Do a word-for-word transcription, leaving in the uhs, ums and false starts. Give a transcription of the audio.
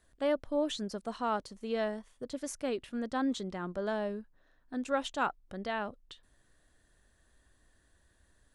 They are portions of the heart of the earth that have escaped from the dungeon down below, and rushed up and out.